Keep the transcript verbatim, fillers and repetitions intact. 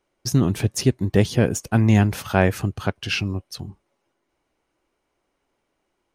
und verzierten Dächer ist annähernd frei von praktischer Nutzung.